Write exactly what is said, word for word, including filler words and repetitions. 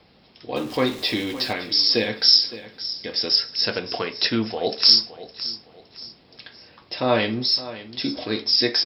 one point two times six gives us seven point two volts times two point six